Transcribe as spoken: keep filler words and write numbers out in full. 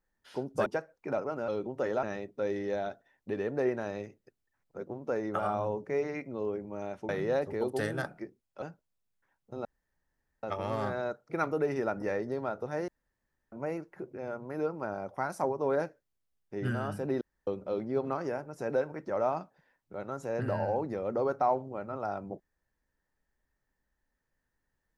Cũng tùy, chắc cái đợt đó nữa, ừ, cũng tùy lắm này, tùy à, địa điểm đi này, rồi cũng tùy Ờ, vào cái người mà phụ thị á, kiểu kiểu quốc tế cũng là kiểu, ờ, nên là, là cũng ờ à, cái năm tôi đi thì làm vậy, nhưng mà tôi thấy mấy à, mấy đứa mà khóa sau của tôi á thì nó ừ sẽ đi đường, ừ như ông nói vậy á, nó sẽ đến một cái chỗ đó, rồi nó sẽ ừ đổ nhựa đổ bê tông, rồi nó làm một